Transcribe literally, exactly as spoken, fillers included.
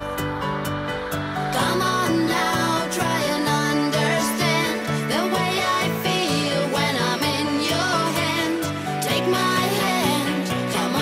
Come on now, try and understand the way I feel when I'm in your hand. Take my hand.